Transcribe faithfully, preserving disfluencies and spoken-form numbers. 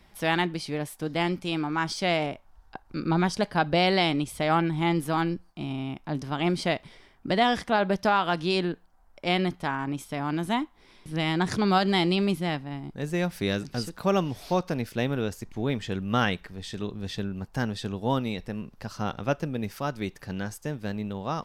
מצוינת בשביל הסטודנטים, ממש, ממש לקבל ניסיון hands-on על דברים שבדרך כלל בתואר רגיל אין את הניסיון הזה. ואנחנו מאוד נהנים מזה. ו... איזה יופי. אז, אז כל המוחות הנפלאים האלו והסיפורים של מייק ושל, ושל מתן ושל רוני, אתם ככה עבדתם בנפרד והתכנסתם, ואני נורא